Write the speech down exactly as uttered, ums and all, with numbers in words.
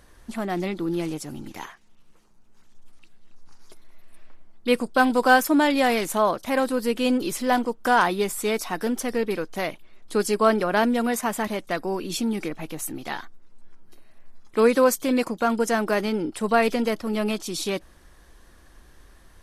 현안을 논의할 예정입니다. 미 국방부가 소말리아에서 테러 조직인 이슬람국가 아이에스의 자금책을 비롯해 조직원 열한 명을 사살했다고 이십육 일 밝혔습니다. 로이드 오스틴 미 국방부 장관은 조 바이든 대통령의 지시에